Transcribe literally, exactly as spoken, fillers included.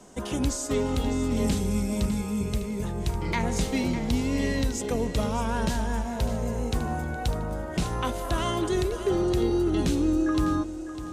I can see as the years go by, I found in you